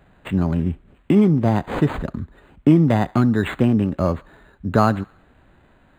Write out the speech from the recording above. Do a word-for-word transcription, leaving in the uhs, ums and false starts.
originally in that system, in that understanding of God's